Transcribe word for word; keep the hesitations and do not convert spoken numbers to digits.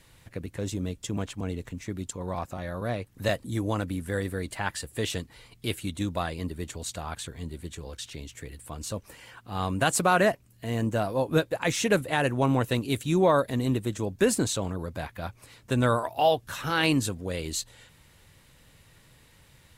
because you make too much money to contribute to a Roth I R A, that you want to be very, very tax efficient if you do buy individual stocks or individual exchange-traded funds. So um, that's about it. And uh, well, I should have added one more thing. If you are an individual business owner, Rebecca, then there are all kinds of ways